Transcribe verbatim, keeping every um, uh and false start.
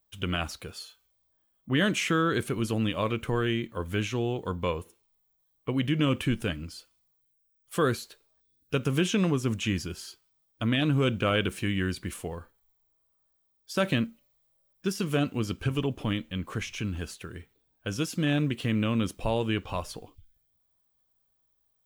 to Damascus. We aren't sure if it was only auditory or visual or both, but we do know two things. First, that the vision was of Jesus, a man who had died a few years before. Second, this event was a pivotal point in Christian history, as this man became known as Paul the Apostle.